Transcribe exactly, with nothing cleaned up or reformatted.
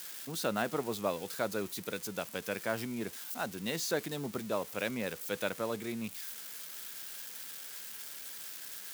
Mu sa najprv ozval odchádzajúci predseda Peter Kažimír a dnes sa k nemu pridal premiér Peter Pellegrini.